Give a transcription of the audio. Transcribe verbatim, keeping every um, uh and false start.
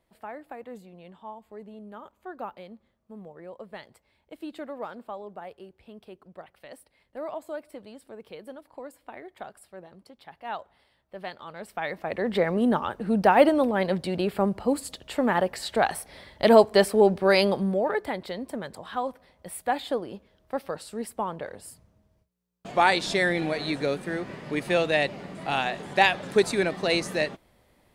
Firefighters Union Hall for the Not Forgotten Memorial event. It featured a run followed by a pancake breakfast. There were also activities for the kids and of course fire trucks for them to check out. The event honors firefighter Jeremy Knott, who died in the line of duty from post-traumatic stress. It hoped this will bring more attention to mental health, especially for first responders. By sharing what you go through, we feel that uh, that puts you in a place that